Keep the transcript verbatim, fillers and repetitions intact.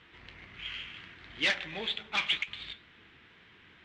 Yet most Africans